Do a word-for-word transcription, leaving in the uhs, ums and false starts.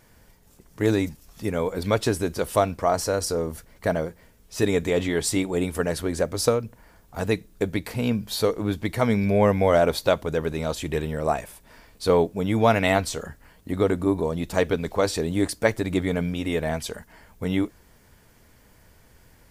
really, you know, as much as it's a fun process of kind of sitting at the edge of your seat waiting for next week's episode, I think it became so it was becoming more and more out of step with everything else you did in your life. So when you want an answer, you go to Google and you type in the question and you expect it to give you an immediate answer. When you